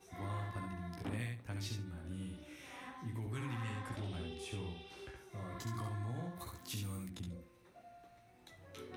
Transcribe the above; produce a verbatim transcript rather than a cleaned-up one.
와바님들의 당신만이 이 곡은 리메이크도 많죠. 어, 김건모, 곽진원, 김